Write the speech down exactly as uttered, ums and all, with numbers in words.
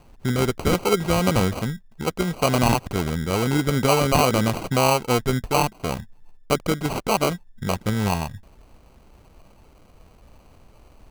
He made a careful examination, looking from an opera window and even going out on a small open platform, but could discover nothing wrong.